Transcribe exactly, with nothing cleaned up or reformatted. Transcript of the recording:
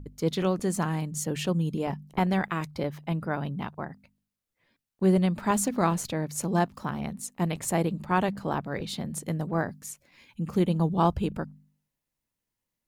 digital design, social media, and their active and growing network. With an impressive roster of celeb clients and exciting product collaborations in the works, including a wallpaper